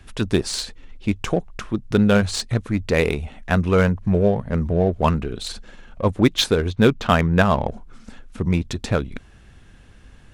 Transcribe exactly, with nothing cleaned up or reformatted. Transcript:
After this, he talked with the nurse every day, and learned more and more wonders, of which there is no time now for me to tell you.